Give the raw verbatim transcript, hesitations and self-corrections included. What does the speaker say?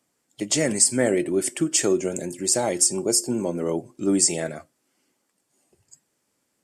DeGenne is married with two children and resides in Western Monroe, Louisiana.